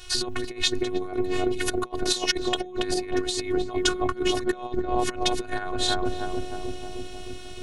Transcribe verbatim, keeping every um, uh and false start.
His obligation to work, he forgot the strict orders he had received not to approach the garden in front of the house.